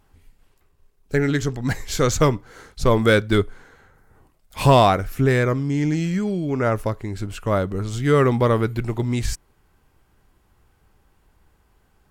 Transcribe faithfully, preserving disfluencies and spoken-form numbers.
Tänk liksom på människor som, som vet du har flera miljoner fucking subscribers och så gör de bara vet du något miss.